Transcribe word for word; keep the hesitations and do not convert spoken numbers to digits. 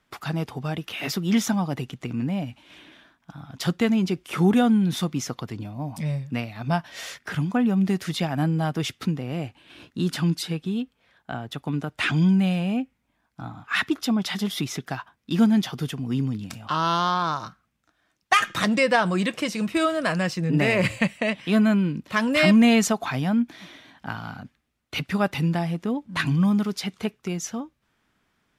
북한의 도발이 계속 일상화가 됐기 때문에 어, 저 때는 이제 교련 수업이 있었거든요. 네. 네, 아마 그런 걸 염두에 두지 않았나도 싶은데 이 정책이 어, 조금 더 당내에 어, 합의점을 찾을 수 있을까? 이거는 저도 좀 의문이에요. 아, 딱 반대다 뭐 이렇게 지금 표현은 안 하시는데 네. 이거는 당내... 당내에서 과연 아, 대표가 된다 해도 당론으로 채택돼서